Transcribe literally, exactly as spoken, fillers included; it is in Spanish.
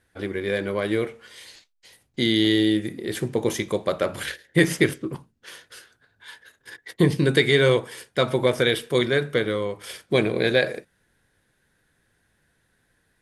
la librería de Nueva York y es un poco psicópata, por decirlo. No te quiero tampoco hacer spoiler, pero bueno, era-